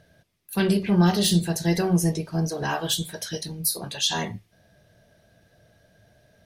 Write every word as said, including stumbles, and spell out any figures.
Von diplomatischen Vertretungen sind die konsularischen Vertretungen zu unterscheiden.